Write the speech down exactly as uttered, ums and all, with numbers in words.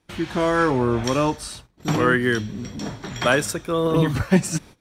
your car or what else? Or your bicycle? Your bicycle.